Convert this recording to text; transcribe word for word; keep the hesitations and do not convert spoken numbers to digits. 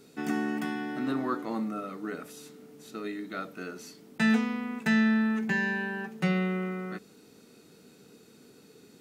and then work on the riffs. So you got this.